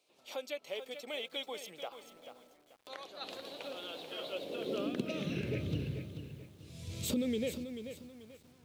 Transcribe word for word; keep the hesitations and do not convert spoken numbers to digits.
현재 대표팀을 이끌고 있습니다. 손흥민은